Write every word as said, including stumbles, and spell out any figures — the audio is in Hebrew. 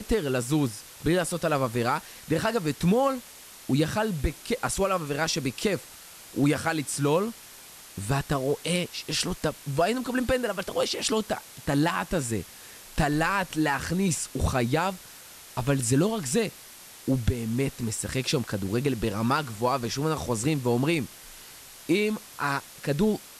מטר לזוז בלי לעשות עליו עבירה. דרך אגב, אתמול הוא יכל בכיף, עשו עליו עבירה שבכיף הוא יכל לצלול, ואתה רואה שיש לו את ה... והיינו מקבלים פנדל, אבל אתה רואה שיש לו את הלהט הזה, את הלהט להכניס, הוא חייב, אבל זה לא רק זה, הוא באמת משחק שם כדורגל ברמה גבוהה, ושוב אנחנו חוזרים ואומרים, אם הכדור